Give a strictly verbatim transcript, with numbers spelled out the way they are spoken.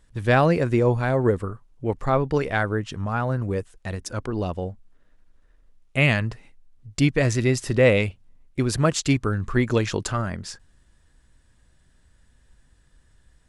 The valley of the Ohio River will probably average a mile in width at its upper level, and, deep as it is today, it was much deeper in pre-glacial times.